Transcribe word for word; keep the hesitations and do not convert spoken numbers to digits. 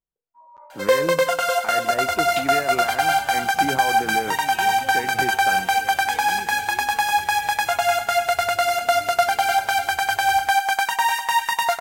Well, I'd like to see their land and see how they live, said his son.